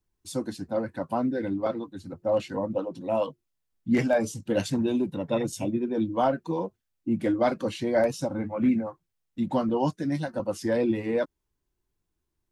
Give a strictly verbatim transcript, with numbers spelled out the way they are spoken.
pensó que se estaba escapando, era el barco que se lo estaba llevando al otro lado. Y es la desesperación de él de tratar de salir del barco y que el barco llega a ese remolino. Y cuando vos tenés la capacidad de leer